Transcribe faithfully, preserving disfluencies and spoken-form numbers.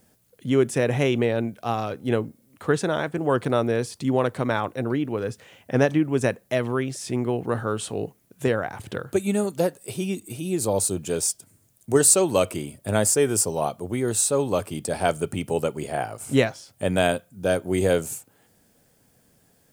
you had said, hey, man, uh, you know, Chris and I have been working on this. Do you want to come out and read with us? And that dude was at every single rehearsal thereafter. But, you know, that he he is also just... We're so lucky, and I say this a lot, but we are so lucky to have the people that we have. Yes. And that that we have...